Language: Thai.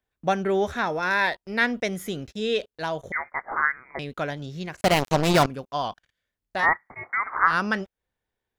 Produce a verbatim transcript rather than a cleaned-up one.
บอลรู้ค่ะว่านั่นเป็นสิ่งที่เราควรจะทำในกรณีที่นักแสดงเขาไม่ยอมยกออก แต่ อ่ามัน